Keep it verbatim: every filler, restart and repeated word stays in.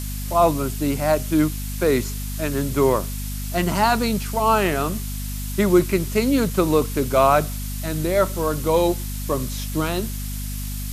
problems he had to face and endure. And having triumphed, he would continue to look to God and therefore go from strength